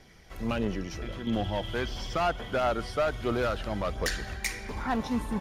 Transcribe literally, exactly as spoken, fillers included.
من اینجوری شدم. محافظ صد درصد جلوی اشکان باید باشه. همچین